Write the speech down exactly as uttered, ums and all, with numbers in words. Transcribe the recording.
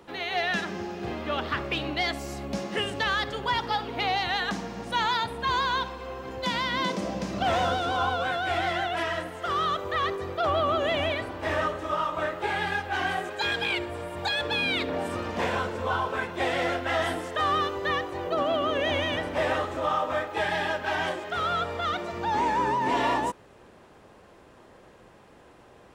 Your happiness is not welcome here, so stop that foolishness. Stop that foolishness. Hail to our gibbons. Stop it! Stop it! Hail to our gibbons. Stop that foolishness. Hail to our gibbons. Stop that foolishness.